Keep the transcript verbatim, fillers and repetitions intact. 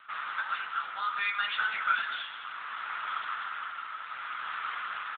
very much on your